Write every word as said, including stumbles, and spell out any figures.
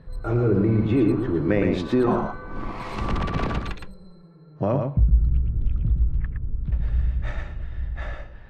I'm going to need you to remain still. Well?